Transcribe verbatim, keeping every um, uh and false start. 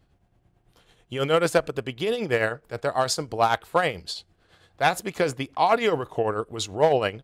You'll notice up at the beginning there that there are some black frames. That's because the audio recorder was rolling